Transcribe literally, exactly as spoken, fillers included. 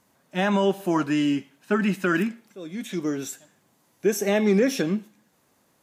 ammo for the thirty thirty. So YouTubers, this ammunition